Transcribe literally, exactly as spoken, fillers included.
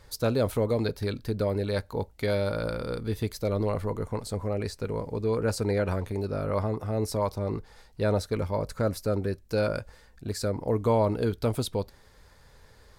ställde jag en fråga om det till, till Daniel Ek och eh, vi fick ställa några frågor som journalister då. Och då resonerade han kring det där och han, han sa att han gärna skulle ha ett självständigt eh, liksom organ utanför Spotify.